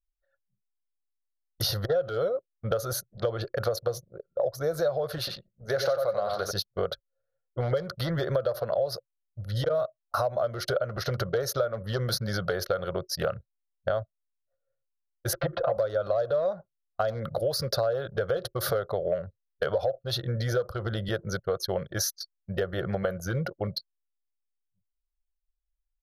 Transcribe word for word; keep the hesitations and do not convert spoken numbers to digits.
Ich werde, und das ist, glaube ich, etwas, was auch sehr, sehr häufig sehr stark vernachlässigt wird. Im Moment gehen wir immer davon aus, wir haben eine bestimmte Baseline und wir müssen diese Baseline reduzieren. Ja? Es gibt aber ja leider einen großen Teil der Weltbevölkerung, der überhaupt nicht in dieser privilegierten Situation ist, in der wir im Moment sind. Und